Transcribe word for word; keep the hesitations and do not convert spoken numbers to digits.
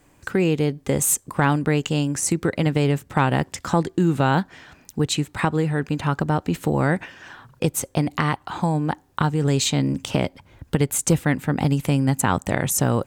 created this groundbreaking, super innovative product called Uva, which you've probably heard me talk about before. It's an at-home ovulation kit, but it's different from anything that's out there. So